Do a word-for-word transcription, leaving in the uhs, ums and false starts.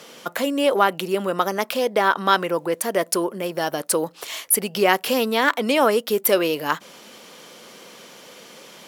Mwaka-inĩ wa ngiri ĩmwe magana kenda ma mĩrongo ĩtandatũ na ithathatũ, ciringi ya Kenya nĩyo ĩkĩte wega